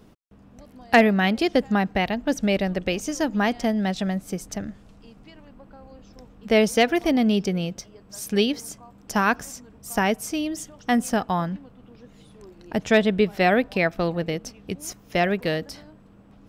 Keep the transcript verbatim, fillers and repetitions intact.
I remind you that my pattern was made on the basis of my ten measurement system. There's everything I need in it: sleeves, tucks, side seams, and so on. I try to be very careful with it. It's very good.